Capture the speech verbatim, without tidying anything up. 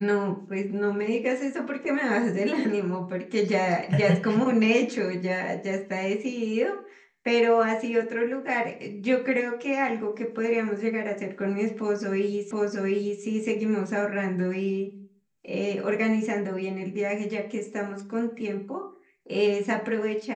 No, pues no me digas eso porque me bajas el ánimo, porque ya, ya es como un hecho, ya, ya está decidido, pero así otro lugar, eh, yo creo que algo que podríamos llegar a hacer con mi esposo y si seguimos ahorrando y eh, organizando bien el viaje, ya que estamos con tiempo, es aprovechar